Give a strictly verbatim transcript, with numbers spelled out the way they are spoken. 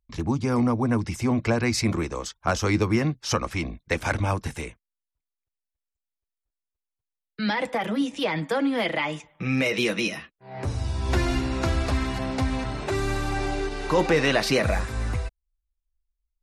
Contribuye a una buena audición clara y sin ruidos. ¿Has oído bien? Sonofin, de Pharma O T C. Marta Ruiz y Antonio Herraiz. Mediodía. Cope de la Sierra.